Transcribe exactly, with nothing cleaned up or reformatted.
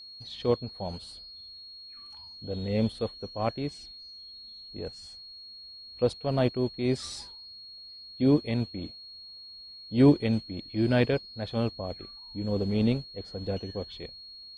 shortened forms. The names of the parties, yes. First one I took is U N P. U N P, United National Party. You know the meaning, Eksath Jathika Paksha.